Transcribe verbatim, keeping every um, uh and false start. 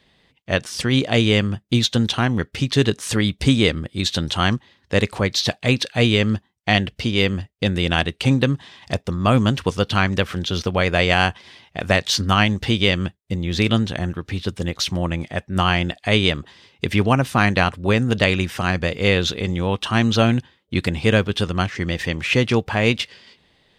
at three a.m. Eastern Time, repeated at three p.m. Eastern Time. That equates to eight a.m. and p m in the United Kingdom. At the moment, with the time differences the way they are, that's nine p.m. in New Zealand and repeated the next morning at nine a.m. If you want to find out when the Daily Fibre airs in your time zone, you can head over to the Mushroom F M schedule page.